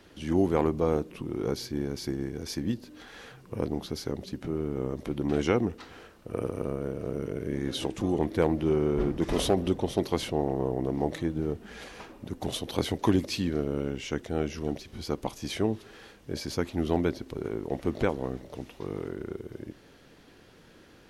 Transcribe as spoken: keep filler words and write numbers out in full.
Du haut vers le bas tout, assez, assez, assez vite. Voilà, donc ça c'est un petit peu, un peu dommageable. Euh, et surtout en termes de, de, concent- de concentration. On a manqué de, de concentration collective. Euh, chacun joue un petit peu sa partition. Et c'est ça qui nous embête. C'est pas, on peut perdre hein, contre... Euh,